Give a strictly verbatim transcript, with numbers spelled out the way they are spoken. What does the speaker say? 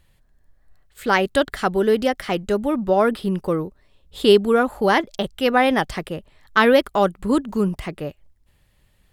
ফ্লাইটত খাবলৈ দিয়া খাদ্যবোৰ বৰ ঘিণ কৰোঁ। সেইবোৰৰ সোৱাদ একেবাৰে নাথাকে আৰু এক অদ্ভুত গোন্ধ থাকে।